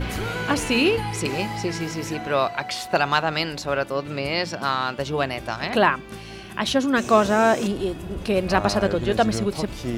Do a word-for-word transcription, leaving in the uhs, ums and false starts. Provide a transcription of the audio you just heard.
Ah, sí? Sí, sí, sí, sí, sí, però extremadament, sobretot més uh, de joveneta, eh? Clar, això és una cosa i, i, que ens ha passat a tots. Jo també he sigut